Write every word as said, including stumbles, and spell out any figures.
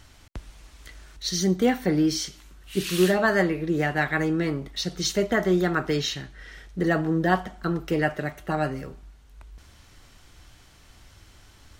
Se sentia feliç i plorava d'alegria, d'agraïment, satisfeta d'ella mateixa, de la bondat amb què la tractava Déu.